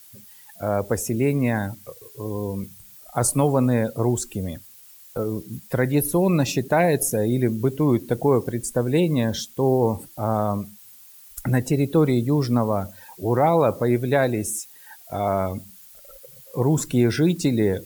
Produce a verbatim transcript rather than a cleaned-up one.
поселения основаны русскими. Традиционно считается или бытует такое представление, что на территории Южного Урала появлялись русские жители